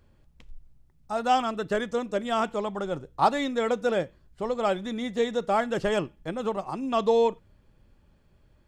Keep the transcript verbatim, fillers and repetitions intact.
அதுதான் அந்த சரித்திரம் தனியாக சொல்லப்படுகிறது. அதை இந்த இடத்துல சொல்லுகிறார். இது நீ செய்த தாழ்ந்த செயல். என்ன சொல்ற? அன்னதோர்